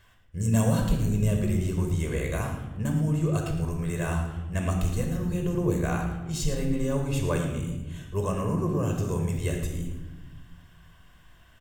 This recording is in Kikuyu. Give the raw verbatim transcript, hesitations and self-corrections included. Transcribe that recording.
Nyina wake Ng'ang'i nĩambĩrĩirie gũthiĩ wega na mũriũ akĩmũrũmĩrĩra na makĩgĩa na rũgendo rwega icera-inĩ rĩao gĩcũa-inĩ. Rũgano rũrũ rũratũthomithia atĩ